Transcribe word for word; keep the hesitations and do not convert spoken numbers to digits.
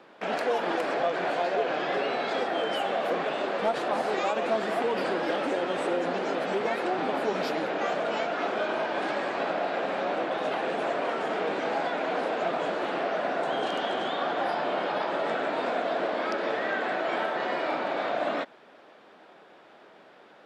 Kaspar hat gerade quasi vorgezogen, ja, der das, äh, das Megafon noch vorgeschrieben.